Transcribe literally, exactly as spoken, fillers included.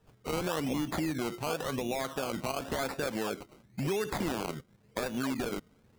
and on YouTube. We're part of the Locked On Podcast Network, your team every day.